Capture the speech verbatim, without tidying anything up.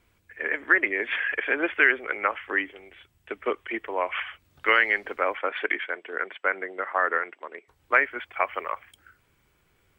It really is. It's as if there isn't enough reasons to put people off going into Belfast city centre and spending their hard-earned money. Life is tough enough.